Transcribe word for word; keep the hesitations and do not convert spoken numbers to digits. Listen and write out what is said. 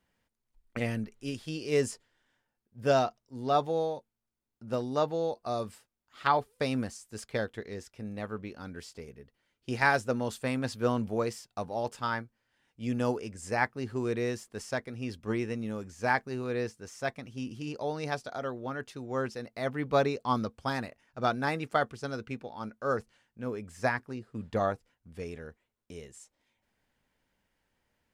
And he is the level, the level of how famous this character is can never be understated. He has the most famous villain voice of all time. You know exactly who it is. The second he's breathing, you know exactly who it is. The second he he only has to utter one or two words, and everybody on the planet, about ninety-five percent of the people on Earth, know exactly who Darth Vader is.